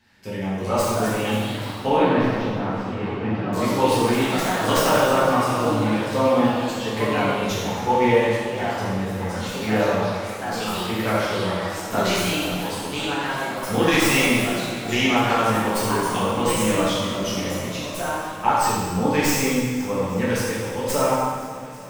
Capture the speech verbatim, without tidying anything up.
ktorý nám bol zaslúbený, povieme, že nám vypôsobí. Zo starého zákona sa rozumíme v tom, že keď nám niečo povie, tak to nezrieca špíral a vykrašovať. Múdry syn prijíma kázeň od svojho, ale posmievač nepočuje. Ak si múdry syn tvojho nebeského Otca,